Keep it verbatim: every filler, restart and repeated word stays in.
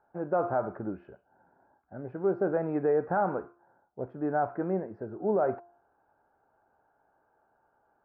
it does have a kedusha. And Mishnah Berurah says, "Any yedei tamli." What should be the nafka mina? He says, "Ulai